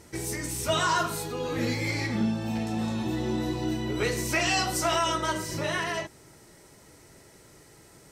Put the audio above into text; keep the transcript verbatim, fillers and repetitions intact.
Си сам стоїм, висів сам на себе.